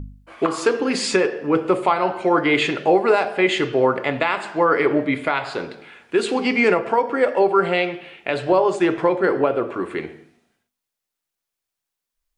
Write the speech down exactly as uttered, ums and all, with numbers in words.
will simply sit with the final corrugation over that fascia board, and that's where it will be fastened. This will give you an appropriate overhang as well as the appropriate weatherproofing.